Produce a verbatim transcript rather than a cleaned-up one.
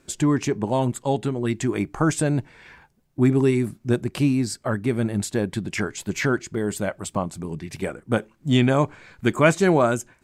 Stewardship belongs ultimately to a person. We believe that the keys are given instead to the church. The church bears that responsibility together. But, you know, the question was,